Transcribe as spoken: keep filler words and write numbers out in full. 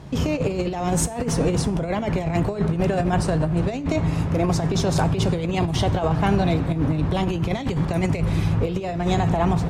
Dije, el Avanzar es, es un programa que arrancó el primero de marzo del dos mil veinte. Tenemos aquellos, aquellos que veníamos ya trabajando en el, en el plan quinquenal, que justamente el día de mañana estaremos,